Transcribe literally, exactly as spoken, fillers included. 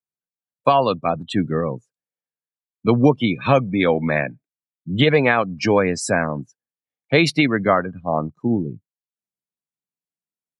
followed by the two girls. The Wookiee hugged the old man, giving out joyous sounds. Hasty regarded Han coolly.